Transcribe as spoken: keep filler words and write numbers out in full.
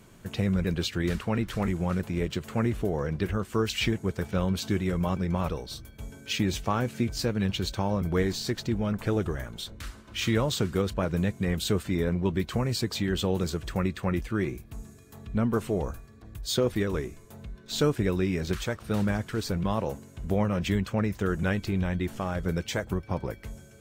entertainment industry in twenty twenty-one at the age of twenty-four and did her first shoot with the film studio Motley Models. She is five feet seven inches tall and weighs sixty-one kilograms. She also goes by the nickname Sophia and will be twenty-six years old as of twenty twenty-three. Number four. Sophia Lee. Sophia Lee is a Czech film actress and model, born on June twenty-third nineteen ninety-five in the Czech Republic.